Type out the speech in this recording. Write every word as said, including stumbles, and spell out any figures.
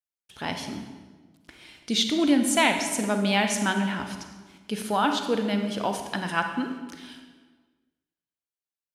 sprechen. Die Studien selbst sind aber mehr als mangelhaft. Geforscht wurde nämlich oft an Ratten